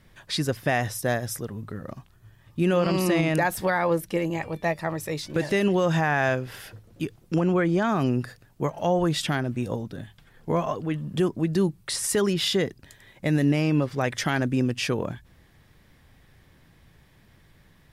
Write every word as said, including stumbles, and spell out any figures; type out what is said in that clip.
she's a fast-ass little girl. You know what mm, I'm saying? That's where I was getting at with that conversation. But yeah. then we'll have, when we're young, we're always trying to be older. We're all, we do we do silly shit in the name of like trying to be mature.